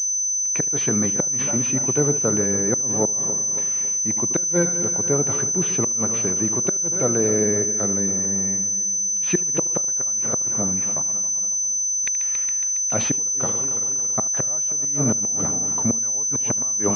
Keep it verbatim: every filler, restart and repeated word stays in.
קטע של מיטל ניסים שהיא כותבת על יונה וורך. היא כותבת בכותרת החיפוש שלא ממצא, והיא כותבת על, על שיר מתוך תת הכרה נפתחת כמו מניפה. השיר הולך כך: ההכרה שלי נמוגה, כמו נרות נשמה ביום